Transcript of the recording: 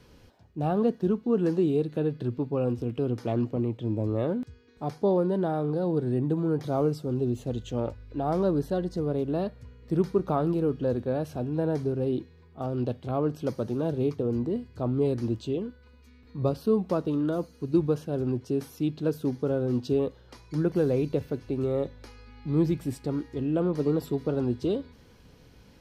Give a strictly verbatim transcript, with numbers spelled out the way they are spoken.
நாங்கள் திருப்பூர்லேருந்து ஏற்காடு ட்ரிப்பு போகலான்னு சொல்லிட்டு ஒரு பிளான் பண்ணிகிட்டு இருந்தாங்க. அப்போது வந்து நாங்கள் ஒரு ரெண்டு மூணு ட்ராவல்ஸ் வந்து விசாரித்தோம். நாங்கள் விசாரித்த வரையில் திருப்பூர் காங்கி ரோட்டில் இருக்கிற சந்தனதுரை அந்த ட்ராவல்ஸில் பார்த்திங்கன்னா ரேட்டு வந்து கம்மியாக இருந்துச்சு. பஸ்ஸும் பார்த்திங்கன்னா புது பஸ்ஸாக இருந்துச்சு. சீட்டெலாம் சூப்பராக இருந்துச்சு. உள்ளுக்குள்ளே லைட் எஃபெக்டிங்கு, மியூசிக் சிஸ்டம் எல்லாமே பார்த்திங்கன்னா சூப்பராக இருந்துச்சு.